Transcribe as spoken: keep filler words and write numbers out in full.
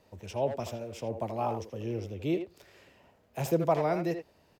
el que sol, passa, sol parlar als pagesos d'aquí, estem parlant de